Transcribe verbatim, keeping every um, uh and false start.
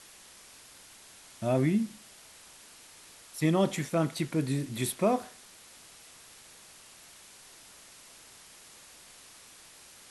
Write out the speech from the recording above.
Ah oui? Sinon, tu fais un petit peu du, du sport?